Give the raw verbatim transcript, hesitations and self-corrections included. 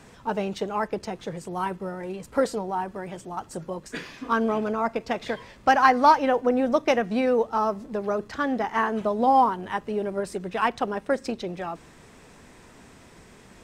of ancient architecture. His library, his personal library, has lots of books on Roman architecture. But I love, you know, when you look at a view of the rotunda and the lawn at the University of Virginia, I told my first teaching job